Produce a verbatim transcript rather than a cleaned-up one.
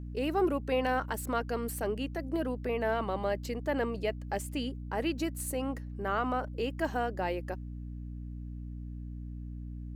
एवं रूपेण अस्माकं सङ्गीतज्ञरूपेण मम चिन्तनं यत् अस्ति अरिजित् सिङ्ग् नाम एकः गायकः